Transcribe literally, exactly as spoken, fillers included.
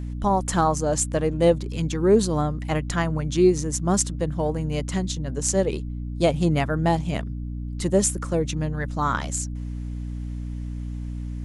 Paul tells us that he lived in Jerusalem at a time when Jesus must have been holding the attention of the city, yet he never met him. To this the clergyman replies,